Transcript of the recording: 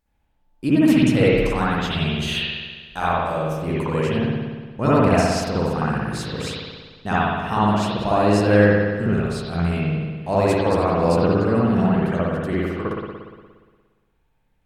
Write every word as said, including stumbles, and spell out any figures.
Even if you take climate change out of the equation, oil and gas is still a finite resource. Now, how much supply is there? Who knows? I mean, all these horizontal wells that we're drilling, we only recover three or four